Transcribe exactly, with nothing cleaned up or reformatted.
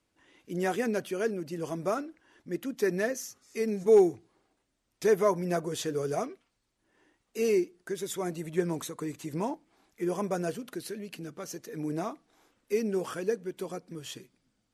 Il n'y a rien de naturel, nous dit le Ramban, mais tout est nes, enbo, teva ou minago shel olam, et que ce soit individuellement, que ce soit collectivement, et le Ramban ajoute que celui qui n'a pas cette émouna est no chelek betorat Moshe.